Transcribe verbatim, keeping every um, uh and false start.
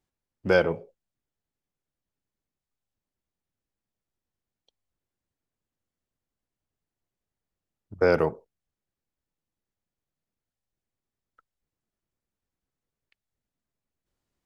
Vero. Vero.